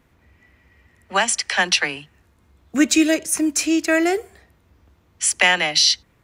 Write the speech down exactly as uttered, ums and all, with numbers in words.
West Country. Would you like some tea, darling? Spanish.